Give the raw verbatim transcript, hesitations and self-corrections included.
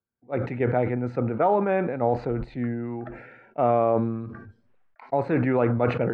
like to get back into some development and also to um, also do like much better